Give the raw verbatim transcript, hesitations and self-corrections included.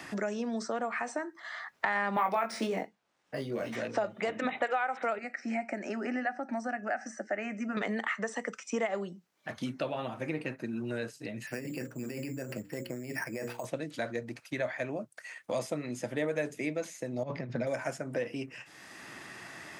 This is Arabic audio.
ابراهيم وساره وحسن آه مع بعض فيها. ايوه ايوه فبجد محتاجه اعرف رايك فيها كان ايه، وايه اللي لفت نظرك بقى في السفريه دي بما ان احداثها كانت كتيره قوي. اكيد طبعا على فكره كانت الناس يعني السفريه كانت كوميديه جدا، كان فيها كميه حاجات حصلت لا بجد كتيره وحلوه. واصلا السفريه بدات في ايه، بس ان هو كان في الاول حسن بقى ايه